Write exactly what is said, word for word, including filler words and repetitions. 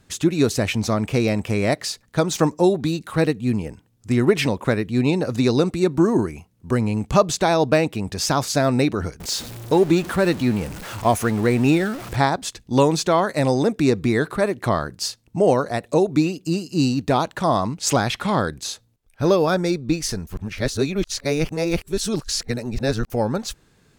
Studio Sessions on K N K X comes from O B Credit Union, the original credit union of the Olympia Brewery, bringing pub-style banking to South Sound neighborhoods. O B Credit Union, offering Rainier, Pabst, Lone Star, and Olympia Beer credit cards. More at obee.com slash cards. Hello, I'm Abe Beeson from Performance.